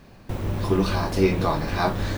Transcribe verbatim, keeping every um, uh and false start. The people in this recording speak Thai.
คุณลูกค้าใจเย็นก่อนนะครับ